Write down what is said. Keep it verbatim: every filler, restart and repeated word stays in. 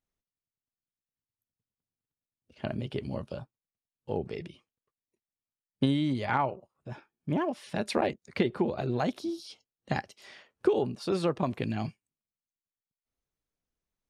Kind of make it more of a, oh, baby. Meow. Meow. That's right. Okay, cool. I like that. Cool. So this is our pumpkin now.